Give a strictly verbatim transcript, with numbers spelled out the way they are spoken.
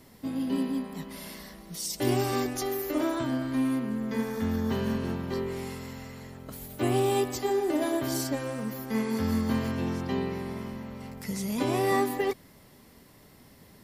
I'm scared to fall in love, afraid to love so fast, 'cause every